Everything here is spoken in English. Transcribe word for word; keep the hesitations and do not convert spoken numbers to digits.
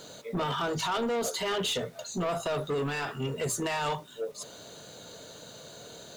Mahotangos Township, north of Blue Mountain, is now